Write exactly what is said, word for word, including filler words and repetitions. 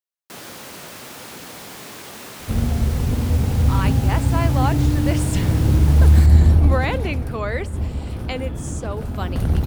I guess I launched this branding course, and it's so funny